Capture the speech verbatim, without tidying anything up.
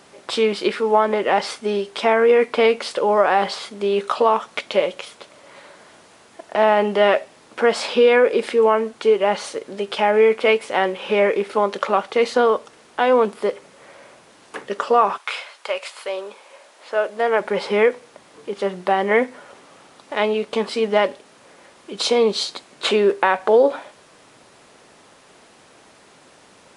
choose if you want it as the carrier text or as the clock text, and uh, press here if you want it as the carrier text, and here if you want the clock text. So I want the the clock text thing, so then I press here, it says banner, and you can see that it changed to Apple.